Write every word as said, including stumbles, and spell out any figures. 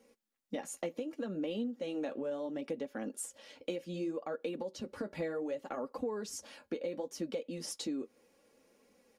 Yes, I think the main thing that will make a difference, if you are able to prepare with our course, be able to get used to